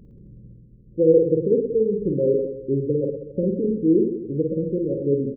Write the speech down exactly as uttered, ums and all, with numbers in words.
So the first thing to note is that sentient group is a function that will be